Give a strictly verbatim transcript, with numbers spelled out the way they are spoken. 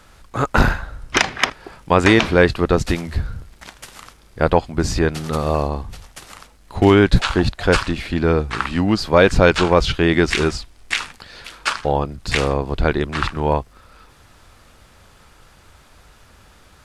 Mal sehen, vielleicht wird das Ding ja doch ein bisschen äh, Kult, kriegt kräftig viele Views, weil es halt sowas Schräges ist. Und äh, wird halt eben nicht nur